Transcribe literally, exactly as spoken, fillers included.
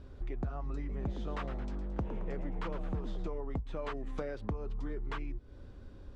I'm leaving soon. Every puff a story told. Fast buds grip me.